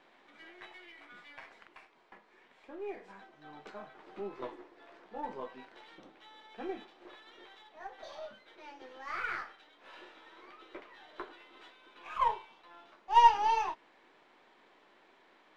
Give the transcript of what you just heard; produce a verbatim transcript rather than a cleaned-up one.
Come here. No, come. Move, Loki. Move, Loki. Come here. Loki and wow.